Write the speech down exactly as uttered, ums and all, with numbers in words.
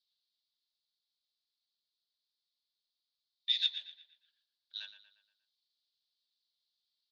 Sí, también. La la la la la.